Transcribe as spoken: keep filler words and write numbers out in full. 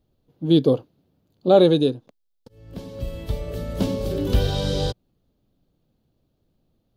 viitor. La revedere!